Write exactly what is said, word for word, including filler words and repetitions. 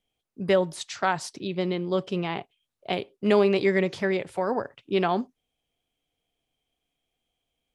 builds trust, even in looking at, at knowing that you're going to carry it forward, you know?